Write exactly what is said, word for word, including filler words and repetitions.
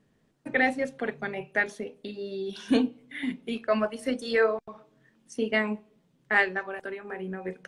Gracias por conectarse y, y como dice Gio, sigan al Laboratorio Marino Virtual.